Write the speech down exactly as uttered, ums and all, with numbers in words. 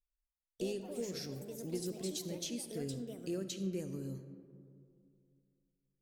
И кожу безупречно чистую и очень белую.